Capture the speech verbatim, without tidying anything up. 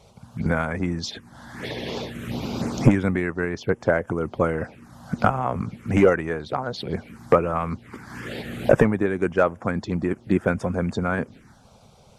Nah, he's he's going to be a very spectacular player. Um, he already is, honestly. But um, I think we did a good job of playing team de- defense on him tonight.